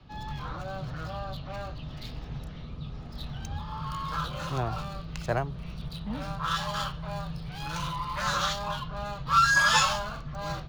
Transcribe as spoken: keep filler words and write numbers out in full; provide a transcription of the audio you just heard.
Nah, seram. Hmm.